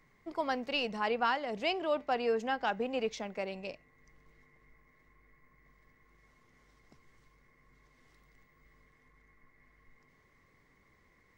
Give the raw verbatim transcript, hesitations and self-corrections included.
को मंत्री Dhariwal ring road परियोजना का भी निरीक्षण करेंगे।